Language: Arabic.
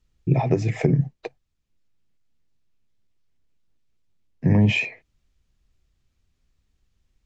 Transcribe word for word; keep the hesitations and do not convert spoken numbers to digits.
الأحداث الفيلم. ماشي.